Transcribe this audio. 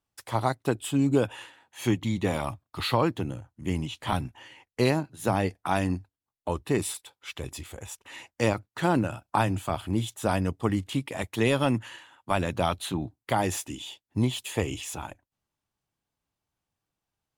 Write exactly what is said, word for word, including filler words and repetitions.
Charakterzüge, für die der Gescholtene wenig kann. Er sei ein Autist, stellt sie fest. Er könne einfach nicht seine Politik erklären, weil er dazu geistig nicht fähig sei.